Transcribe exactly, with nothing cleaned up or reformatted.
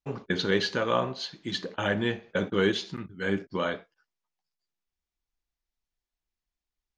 Die Nutzung des Restaurants ist eine der größten weltweit.